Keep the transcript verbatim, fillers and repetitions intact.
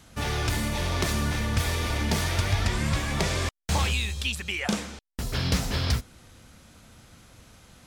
For you, geese the beer.